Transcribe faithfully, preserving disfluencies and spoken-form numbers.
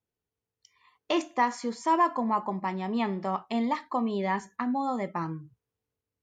Esta se usaba como acompañamiento en las comidas a modo de pan.